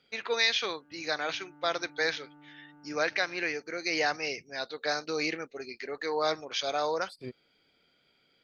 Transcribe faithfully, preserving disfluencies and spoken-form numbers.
ir con eso y ganarse un par de pesos. Igual, Camilo, yo creo que ya me, me va tocando irme porque creo que voy a almorzar ahora. Sí.